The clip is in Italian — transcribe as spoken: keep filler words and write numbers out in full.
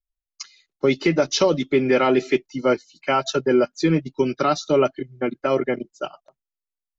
poiché da ciò dipenderà l'effettiva efficacia dell'azione di contrasto alla criminalità organizzata.